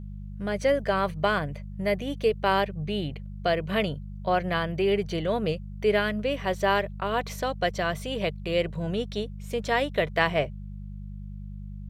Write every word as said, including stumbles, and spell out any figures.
मजलगाँव बांध, नदी के पार बीड, परभणी और नांदेड़ जिलों में तिरानवे हजार आठ सौ पचासी हेक्टेयर भूमि की सिंचाई करता है।